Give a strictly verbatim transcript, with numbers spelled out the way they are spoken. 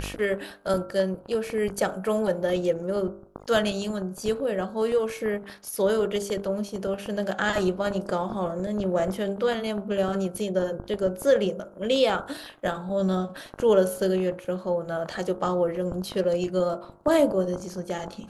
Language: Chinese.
是嗯、呃、跟又是讲中文的，也没有锻炼英文的机会，然后又是所有这些东西都是那个阿姨帮你搞好了，那你完全锻炼不了你自己的这个自理能力啊。然后呢，住了四个月之后呢，他就把我扔去了一个外国的寄宿家庭。